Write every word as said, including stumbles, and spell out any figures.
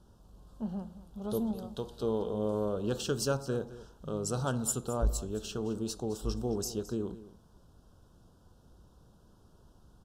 Угу, тобто, тобто, якщо взяти загальну ситуацію, якщо ви військовослужбовець, який